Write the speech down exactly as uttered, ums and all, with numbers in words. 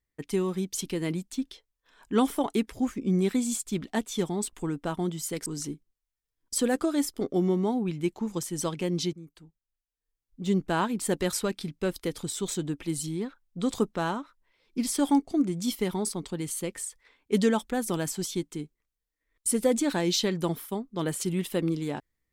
la théorie psychanalytique, l'enfant éprouve une irrésistible attirance pour le parent du sexe opposé. Cela correspond au moment où il découvre ses organes génitaux. D'une part, il s'aperçoit qu'ils peuvent être source de plaisir, d'autre part, il se rend compte des différences entre les sexes et de leur place dans la société, c'est-à-dire à échelle d'enfant dans la cellule familiale.